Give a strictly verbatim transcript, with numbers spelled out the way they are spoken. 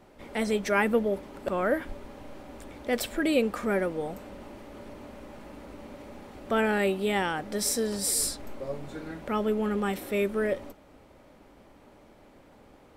as a drivable car. That's pretty incredible. But uh, yeah, this is probably one of my favorite